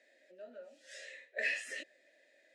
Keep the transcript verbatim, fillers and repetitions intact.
Non, non.